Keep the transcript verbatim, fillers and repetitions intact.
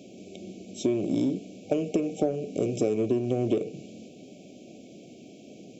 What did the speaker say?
Xuân Ý, Ong Teng Fong and Zainuddin Nordin.